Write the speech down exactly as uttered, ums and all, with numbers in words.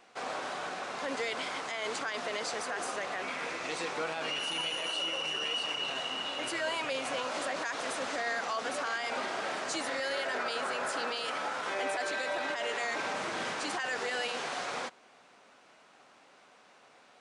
one hundred and try and finish as fast as I can. Is it good having a teammate next to you when you're racing? Is that... It's really amazing because I practice with her all the time. She's really an amazing teammate and such a good competitor. She's had a really